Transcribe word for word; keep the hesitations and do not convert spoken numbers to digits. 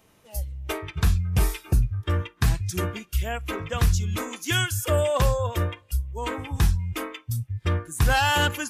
Got to be careful, don't you lose your soul. Whoa. Cause life is